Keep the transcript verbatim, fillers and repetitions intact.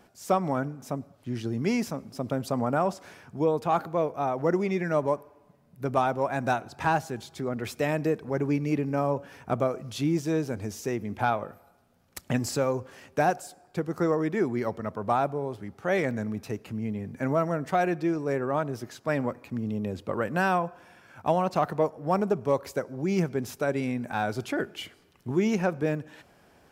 someone, some, usually me, some, sometimes someone else, will talk about uh, what do we need to know about the Bible and that passage to understand it? What do we need to know about Jesus and his saving power? And so that's typically what we do. We open up our Bibles, we pray, and then we take communion. And what I'm going to try to do later on is explain what communion is. But right now, I want to talk about one of the books that we have been studying as a church. We have been